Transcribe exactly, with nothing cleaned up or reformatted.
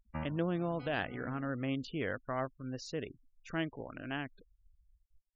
And knowing all that, your honor remained here, far from the city, tranquil and inactive.